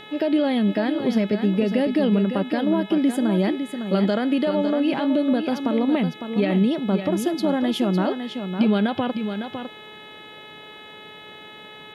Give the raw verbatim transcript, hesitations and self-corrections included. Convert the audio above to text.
Jika dilayangkan, usai P tiga gagal menempatkan wakil di Senayan lantaran tidak memenuhi ambang batas parlemen, yakni empat persen suara nasional, di mana partai